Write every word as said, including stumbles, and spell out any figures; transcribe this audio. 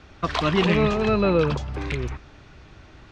ตัวที่หนึ่ง